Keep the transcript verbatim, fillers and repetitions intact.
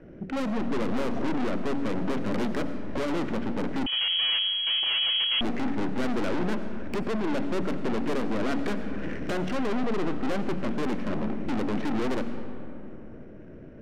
Playas de la Gran Julia Costa en Costa Rica, ¿cuál es la superficie del plan de la UNA? ¿Qué comen las focas peloteras de Alaska? Tan solo uno de los estudiantes pasó el examen y lo consiguió.